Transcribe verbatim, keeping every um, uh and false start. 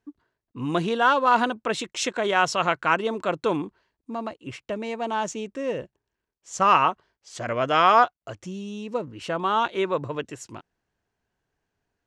महिलावाहनप्रशिक्षकया सह कार्यं कर्तुं मम इष्टमेव नासीत्। सा सर्वदा अतीव विषमा एव भवति स्म।